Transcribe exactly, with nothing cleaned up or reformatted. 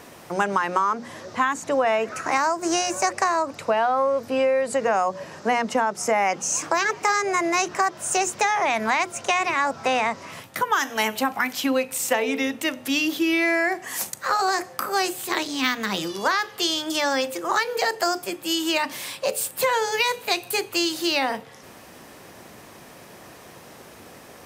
When my mom passed away twelve years ago, twelve years ago, Lamb Chop said, "Slap on the naked sister and let's get out there." Come on, Lamb Chop, aren't you excited to be here? Oh, of course I am. I love being here. It's wonderful to be here. It's terrific to be here.